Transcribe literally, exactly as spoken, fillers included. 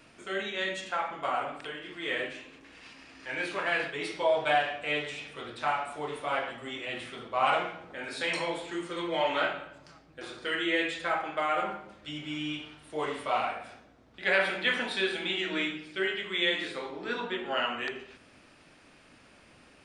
thirty edge top and bottom, thirty degree edge. And this one has baseball bat edge for the top, forty-five degree edge for the bottom. And the same holds true for the walnut. There's a thirty edge top and bottom, B B forty-five. You can have some differences immediately. thirty degree edge is a little bit rounded.